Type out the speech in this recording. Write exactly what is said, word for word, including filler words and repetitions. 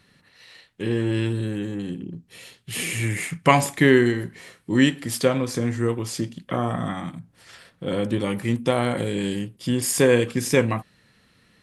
Et je, je pense que oui, Cristiano, c'est un joueur aussi qui a euh, de la grinta et qui sait, qui sait marquer.